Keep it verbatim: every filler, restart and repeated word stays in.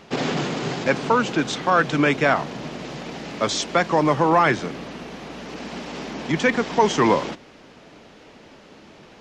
At first, it's hard to make out. A speck on the horizon. You take a closer look.